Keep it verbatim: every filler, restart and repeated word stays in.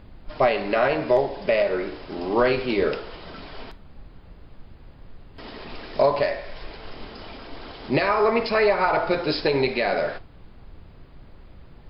by a nine volt battery right here. Okay. Now let me tell you how to put this thing together.